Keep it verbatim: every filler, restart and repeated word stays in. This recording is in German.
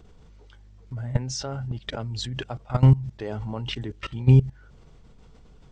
Maenza liegt am Südabhang der Monti Lepini.